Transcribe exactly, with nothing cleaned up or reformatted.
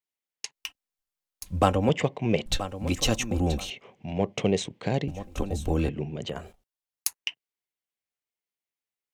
Bando mochwak mit gi chach urungi motone sukari to obole lum majan.